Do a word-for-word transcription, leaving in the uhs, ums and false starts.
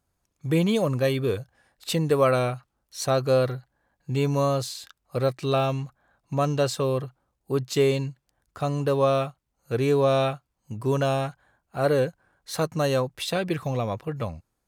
बेनि अनगायैबो छिंदवाड़ा, सागर, नीमच, रतलाम, मंदसौर, उज्जैन, खंडवा, रीवा, गुना आरो सतनायाव फिसा बिरखं लामाफोर दं।